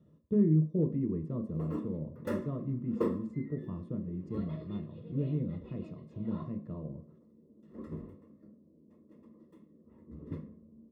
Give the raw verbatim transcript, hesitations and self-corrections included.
对于货币伪造者来说，伪造硬币其实是不划算的一件买卖哦，因为面额太小，成本太高哦。